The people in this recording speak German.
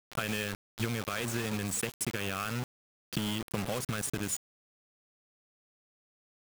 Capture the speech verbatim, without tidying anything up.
eine junge Waise in den sechziger Jahren, die vom Hausmeister des